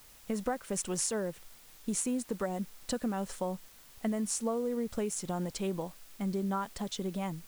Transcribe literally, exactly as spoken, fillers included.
His breakfast was served. He seized the bread, took a mouthful, and then slowly replaced it on the table, and did not touch it again.